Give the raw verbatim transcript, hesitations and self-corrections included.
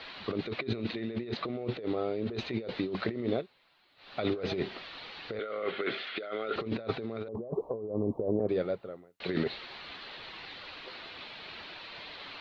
pronto que es un thriller y es como un tema investigativo criminal, algo así. Pero pues ya más contarte más allá, obviamente dañaría la trama del thriller.